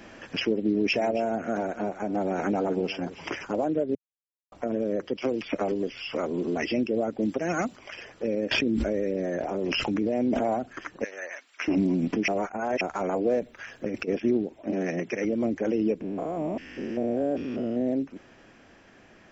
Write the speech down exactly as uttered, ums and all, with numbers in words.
surt dibuixada en la, en la bossa. A banda de eh, tots els, els, el, la gent que va a comprar, eh, sí, eh, els convidem a eh, pujar a, a la web eh, que es diu eh, creiem en calella punt com